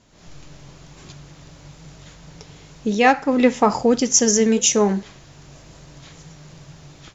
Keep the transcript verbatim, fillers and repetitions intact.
яковлев охотится за мечом